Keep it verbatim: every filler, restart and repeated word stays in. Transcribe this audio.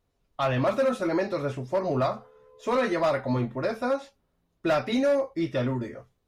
Además de los elementos de su fórmula, suele llevar como impurezas platino y telurio.